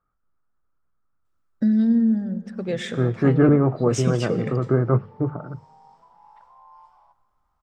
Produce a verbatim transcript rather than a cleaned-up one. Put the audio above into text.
嗯，特别适合对，就就那拍那种个火星的感觉，火星球员。都对，都出来了。